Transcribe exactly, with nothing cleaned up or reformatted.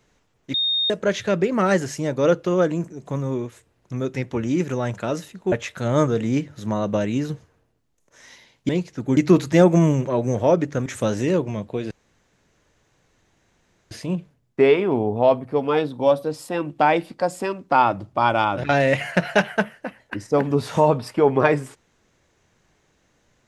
E comecei a praticar bem mais, assim. Agora eu tô ali, quando, no meu tempo livre, lá em casa, fico praticando ali os malabarismos. E bem que tu curte. E tu, tu tem algum, algum hobby também de fazer? Alguma coisa assim? Tenho, o hobby que eu mais gosto é sentar e ficar sentado, parado. Ah, é. Esse é um dos hobbies que eu mais